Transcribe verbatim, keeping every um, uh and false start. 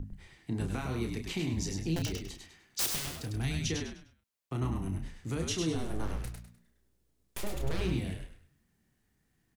in the Valley of the Kings in Egypt sparked a major phenomenon virtually overnight. That mania